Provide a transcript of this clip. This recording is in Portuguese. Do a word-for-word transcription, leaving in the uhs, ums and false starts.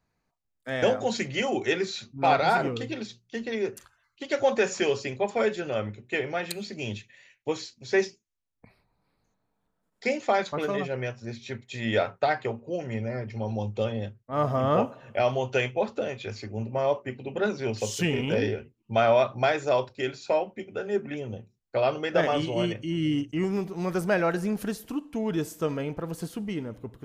É. Não conseguiu? Eles pararam? O que que eles... Que que ele... O que, que aconteceu, assim? Qual foi a dinâmica? Porque imagina o seguinte, vocês... Quem faz Pode planejamento falar. desse tipo de ataque é o cume, né? De uma montanha. Uhum. É uma montanha importante, é o segundo maior pico do Brasil, só para você ter ideia. Maior, mais alto que ele, só o Pico da Neblina, que é lá no meio da é, Amazônia. E, e, e uma das melhores infraestruturas também para você subir, né? Porque o Pico